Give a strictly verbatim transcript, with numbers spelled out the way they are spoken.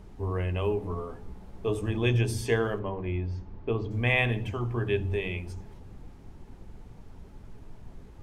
and over, those religious ceremonies, those man-interpreted things,